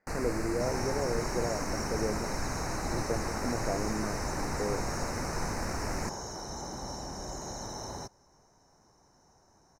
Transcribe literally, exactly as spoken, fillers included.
Alegría y yo la veo que era bastante buena. Entonces como que aún más eh,